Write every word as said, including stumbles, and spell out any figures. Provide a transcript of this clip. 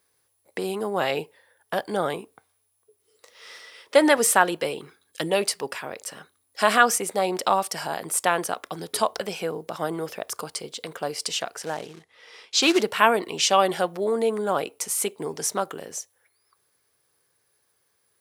being away at night. Then there was Sally Bean, a notable character. Her house is named after her and stands up on the top of the hill behind Northrepps Cottage and close to Shucks Lane. She would apparently shine her warning light to signal the smugglers.